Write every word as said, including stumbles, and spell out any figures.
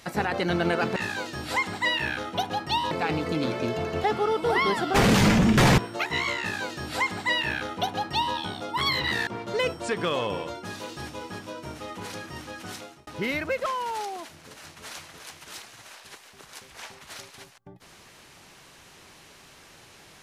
Sarate non hanno Stati Uniti. È prodotto Let's go! Here we go!